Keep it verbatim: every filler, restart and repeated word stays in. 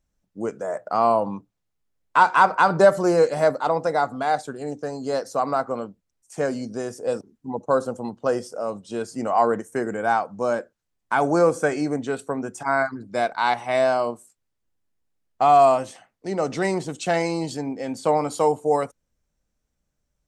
with that. Um, I, I, I definitely have, I don't think I've mastered anything yet, so I'm not going to tell you this as from a person from a place of just, you know, already figured it out. But I will say, even just from the times that I have, uh, you know, dreams have changed and, and so on and so forth.